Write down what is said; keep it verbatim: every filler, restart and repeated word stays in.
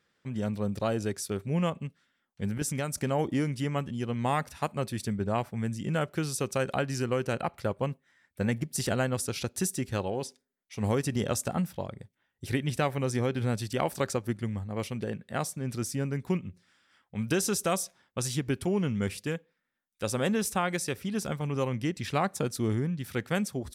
die anderen drei, sechs, zwölf Monaten. Wenn sie wissen ganz genau, irgendjemand in ihrem Markt hat natürlich den Bedarf und wenn sie innerhalb kürzester Zeit all diese Leute halt abklappern, dann ergibt sich allein aus der Statistik heraus schon heute die erste Anfrage. Ich rede nicht davon, dass sie heute natürlich die Auftragsabwicklung machen, aber schon den ersten interessierenden Kunden. Und das ist das, was ich hier betonen möchte, dass am Ende des Tages ja vieles einfach nur darum geht, die Schlagzahl zu erhöhen, die Frequenz hoch